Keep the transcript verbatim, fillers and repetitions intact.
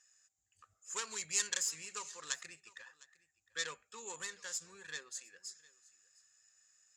Fue muy bien recibido por la crítica, pero obtuvo ventas muy reducidas.